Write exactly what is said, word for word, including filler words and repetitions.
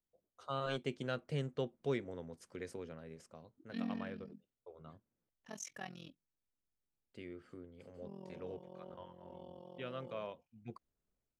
簡易的なテントっぽいものも作れそうじゃないですか。なうんか雨宿りん。そうなっ確かに。ていうふうに思ってロープかな。いや、なんおか僕